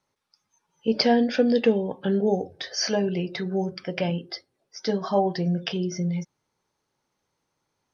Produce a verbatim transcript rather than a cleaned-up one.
He turned from the door and walked slowly toward the gate, still holding the keys in his hand.